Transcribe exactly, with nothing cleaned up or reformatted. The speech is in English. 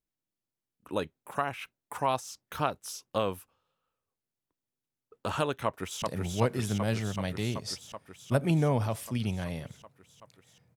like crash cross cuts of a helicopter. And what is the measure of my days? Let me know how fleeting I am.